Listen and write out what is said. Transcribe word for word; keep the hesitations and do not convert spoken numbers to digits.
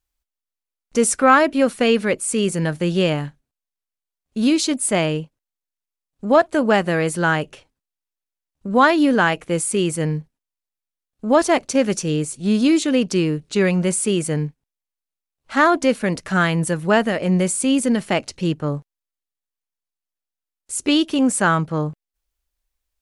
Describe your favorite season of the year. You should say what the weather is like, why you like this season, what activities you usually do during this season, how different kinds of weather in this season affect people. Speaking sample.